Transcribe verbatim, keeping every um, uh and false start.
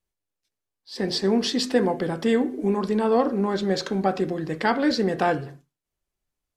Sense un sistema operatiu, un ordinador no és més que un batibull de cables i metall.